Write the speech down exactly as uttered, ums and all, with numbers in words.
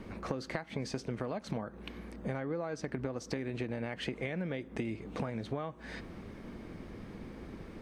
closed captioning system for Lexmark, and I realized I could build a state engine and actually animate the plane as well.